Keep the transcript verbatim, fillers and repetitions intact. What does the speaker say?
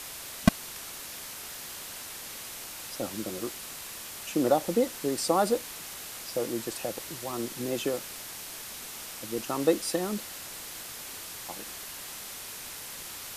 So I'm going to trim it up a bit, resize it, so that we just have one measure of the drum beat sound.